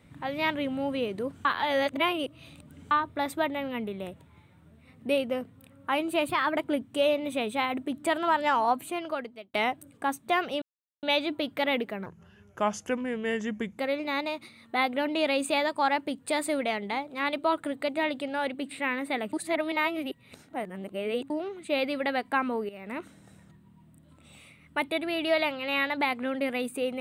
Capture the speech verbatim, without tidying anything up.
അത് ഞാൻ റിമൂവ് ചെയ്തു. ആ പ്ലസ് ബട്ടൺ കണ്ടില്ലേ, ദേ ഇത്. അതിന് ശേഷം അവിടെ ക്ലിക്ക് ചെയ്തതിന് ശേഷം അവിടെ പിക്ചർ എന്ന് പറഞ്ഞ ഓപ്ഷൻ കൊടുത്തിട്ട് കസ്റ്റം ഇമേജ് പിക്കർ എടുക്കണം. കസ്റ്റം ഇമേജ് പിക്കറിൽ ഞാൻ ബാക്ക്ഗ്രൗണ്ട് ഇറേസ് ചെയ്ത കുറേ പിക്ചേഴ്സ് ഇവിടെ ഉണ്ട്. ഞാനിപ്പോൾ ക്രിക്കറ്റ് കളിക്കുന്ന ഒരു പിക്ചറാണ് സെലക്ട് ചെയ്ത് ഇവിടെ വെക്കാൻ പോവുകയാണ്. മറ്റൊരു വീഡിയോയിൽ എങ്ങനെയാണ് ബാക്ക്ഗ്രൗണ്ട് ഇറേസ് ചെയ്യുന്നത്